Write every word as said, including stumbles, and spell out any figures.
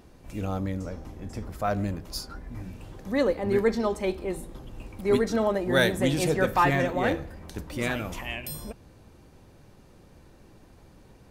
You know what I mean? Like, it took five minutes. Really? And the original take is, the original we, one that you're right, using is your five piano, minute one? Yeah, the piano. Like ten.